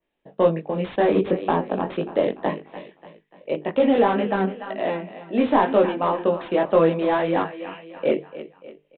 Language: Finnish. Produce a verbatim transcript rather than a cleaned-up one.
Toimikunnissa itse päättävät sitten, että, että kenelle annetaan lisää toimivaltuuksia toimia ja